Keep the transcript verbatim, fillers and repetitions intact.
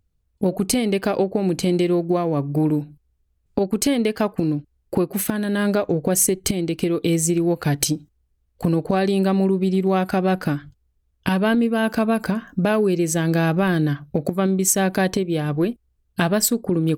okutendeka okw'omutendera ogwa waggulu. Okutendeka kuno kwe kufaanananga okwa ssettendekero eziriwo kati. Kuno kwalinga mu lubiri lwa Kabaka. Abaami ba Kabaka baaweerezanga abaana okuva mu bisaakaate byabwe abasukkulumye